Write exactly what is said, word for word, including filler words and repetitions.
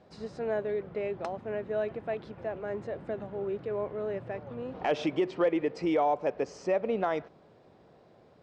It's just another day of golf, and I feel like if I keep that mindset for the whole week, it won't really affect me. As she gets ready to tee off at the seventy-ninth